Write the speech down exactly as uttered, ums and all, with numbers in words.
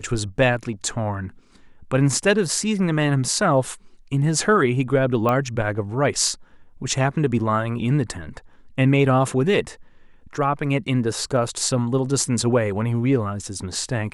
which was badly torn. But instead of seizing the man himself, in his hurry he grabbed a large bag of rice, which happened to be lying in the tent, and made off with it, dropping it in disgust some little distance away when he realized his mistake.